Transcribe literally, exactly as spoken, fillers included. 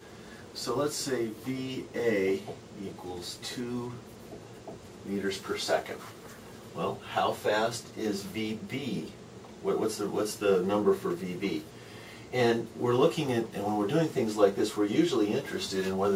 So let's say V A equals two meters per second. Well, how fast is V B? What, what's the what's the number for V B? And we're looking at, and when we're doing things like this, we're usually interested in whether